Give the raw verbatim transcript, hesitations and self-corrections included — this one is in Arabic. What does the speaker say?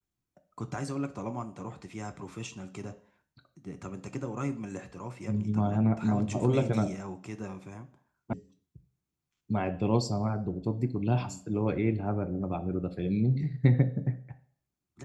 كنت عايز اقول لك طالما انت رحت فيها بروفيشنال كده، ده- طب انت كده قريب من الاحتراف يا ابني. طب ما ما انا ما تحاول انا تشوف هقول لك انا، نادي او كده، فاهم؟ مع الدراسه مع الضغوطات دي كلها، مم. حسيت اللي هو ايه الهبل اللي انا بعمله ده، فاهمني؟